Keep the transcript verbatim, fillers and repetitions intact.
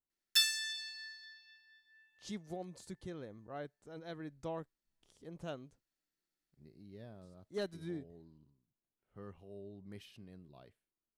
she wants to kill him, right? And every dark intent. Yeah, that's yeah, the whole, her whole mission in life.